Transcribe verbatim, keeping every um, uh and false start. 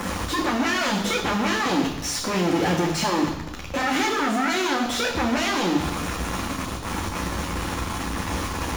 Keep away, keep away, screamed the other two. They're heading around, keep away.